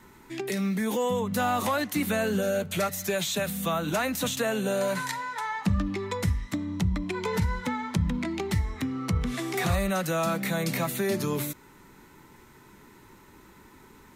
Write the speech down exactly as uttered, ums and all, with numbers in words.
Im Büro, da rollt die Welle, platzt der Chef allein zur Stelle. Keiner da, kein Kaffeeduft.